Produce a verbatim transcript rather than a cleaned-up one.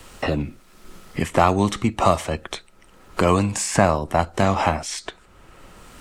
him, If thou wilt be perfect, go and sell that thou hast,